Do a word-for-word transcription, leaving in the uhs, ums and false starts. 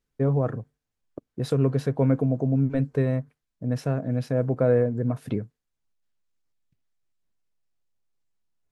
fideos o arroz. Y eso es lo que se come como comúnmente en esa, en esa época de, de más frío.